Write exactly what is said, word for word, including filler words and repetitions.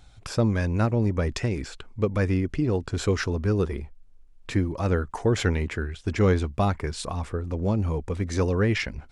some men not only by taste, but by the appeal to social ability. To other coarser natures, the joys of Bacchus offer the one hope of exhilaration,